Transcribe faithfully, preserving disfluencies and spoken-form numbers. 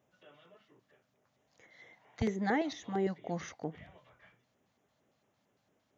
ты знаешь мою кошку